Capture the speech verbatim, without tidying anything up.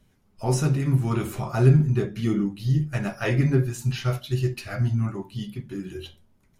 Außerdem wurde vor allem in der Biologie eine eigene wissenschaftliche Terminologie gebildet.